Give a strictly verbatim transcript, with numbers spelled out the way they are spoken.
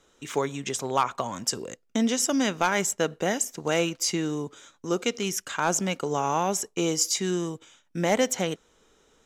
before you just lock on to it. And just some advice, the best way to look at these cosmic laws is to meditate.